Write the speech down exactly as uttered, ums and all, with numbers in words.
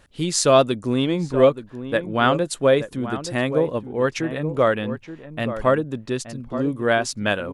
He saw the gleaming brook that wound its way through the tangle of orchard and garden and parted the distant bluegrass meadow.